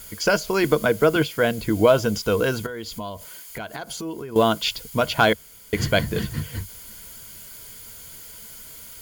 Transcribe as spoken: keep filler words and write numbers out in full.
successfully, but my brother's friend, who was and still is very small, got absolutely launched much higher than expected.